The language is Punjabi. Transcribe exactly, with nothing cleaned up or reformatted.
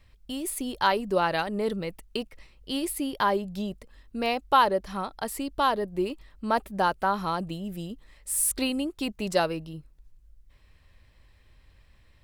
ਈਸੀਆਈ ਦੁਆਰਾ ਨਿਰਮਿਤ ਇੱਕ ਏਸੀਆਈ ਗੀਤ ਮੈਂ ਭਾਰਤ ਹਾਂ ਅਸੀਂ ਭਾਰਤ ਦੇ ਮਤਦਾਤਾ ਹਾਂ ਦੀ ਵੀ ਸਕ੍ਰੀਨਿੰਗ ਕੀਤੀ ਜਾਵੇਗੀ।